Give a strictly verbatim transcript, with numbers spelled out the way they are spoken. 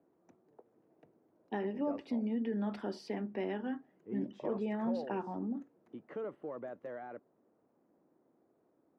Avez-vous obtenu de notre Saint-Père une audience à Rome?